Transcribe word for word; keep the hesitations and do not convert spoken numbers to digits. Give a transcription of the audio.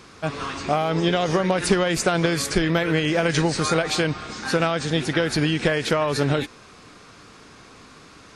Um, you know, I've run my two A standards to make me eligible for selection, so now I just need to go to the U K trials and hope